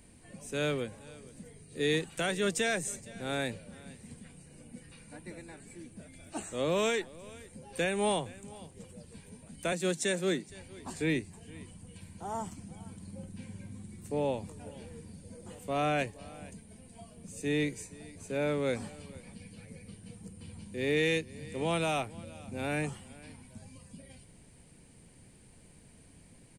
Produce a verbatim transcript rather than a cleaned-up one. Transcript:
seven, eight. Touch your chest. Nine. Oi. Ten more. Touch your chest. Oi. Three. Four. Five. Six. Seven. Eight. Come on lah. Nine.